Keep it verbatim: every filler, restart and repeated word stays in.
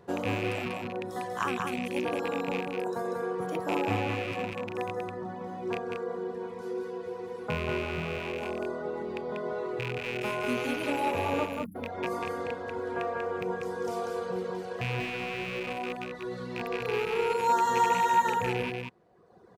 I can let it go, let it go.